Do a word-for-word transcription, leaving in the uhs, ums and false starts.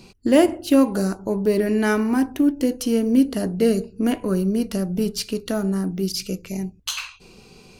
Lek coga obedo nam ma tute tye mita adek me o mita abic ki tona abic keken.